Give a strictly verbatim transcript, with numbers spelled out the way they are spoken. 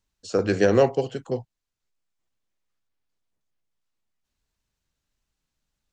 Ça devient n'importe quoi.